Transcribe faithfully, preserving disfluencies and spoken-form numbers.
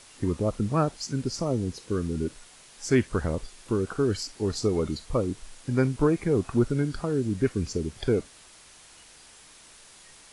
He would let them lapse into silence for a minute, save perhaps for a curse or so at his pipe, and then break out with an entirely different set of tips.